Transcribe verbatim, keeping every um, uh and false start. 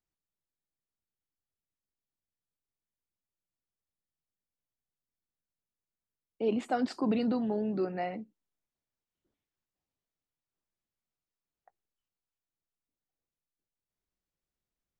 Eles estão descobrindo o mundo, né?